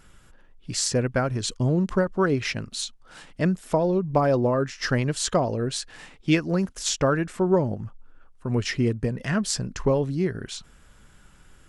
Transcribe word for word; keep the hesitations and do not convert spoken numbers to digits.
He set about his own preparations, and, followed by a large train of scholars, he at length started for Rome, from which he had been absent twelve years.